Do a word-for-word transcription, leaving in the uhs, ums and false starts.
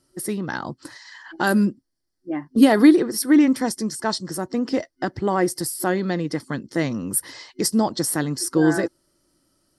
this email. Um, yeah, yeah, really, it was a really interesting discussion because I think it applies to so many different things. It's not just selling to schools. Yeah. It